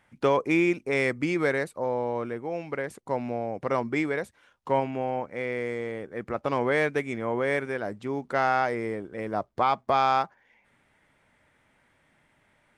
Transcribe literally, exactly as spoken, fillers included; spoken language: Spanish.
to- y eh, víveres o legumbres como, perdón, víveres como eh, el plátano verde, guineo verde, la yuca, el- el- la papa.